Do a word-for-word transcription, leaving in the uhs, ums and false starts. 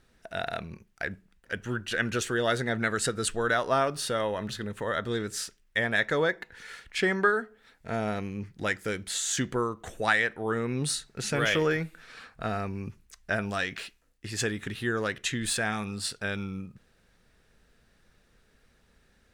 Um, I, I'm just realizing I've never said this word out loud, so I'm just going to for I believe it's anechoic chamber, um, like the super quiet rooms, essentially. Right. Um, and like he said, he could hear like two sounds, and